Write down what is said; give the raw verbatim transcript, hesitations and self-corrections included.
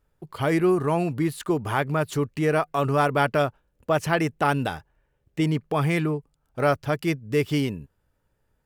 खैरो रौँ बिचको भागमा छुट्टिएर अनुहारबाट पछाडि तान्दा तिनी पहेँलो र थकित देखिइन्।